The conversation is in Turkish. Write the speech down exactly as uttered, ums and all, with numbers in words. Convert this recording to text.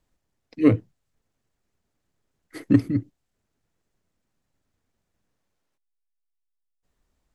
Değil mi?